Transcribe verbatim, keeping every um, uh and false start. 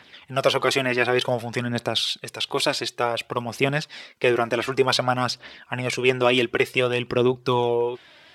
En otras ocasiones ya sabéis cómo funcionan estas, estas cosas, estas promociones, que durante las últimas semanas han ido subiendo ahí el precio del producto